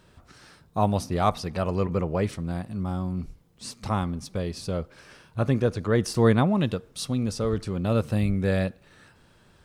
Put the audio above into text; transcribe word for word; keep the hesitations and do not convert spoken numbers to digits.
almost the opposite, got a little bit away from that in my own time and space. So I think that's a great story. And I wanted to swing this over to another thing that